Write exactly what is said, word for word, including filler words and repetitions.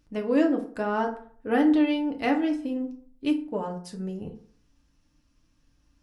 the will of God rendering everything equal to me.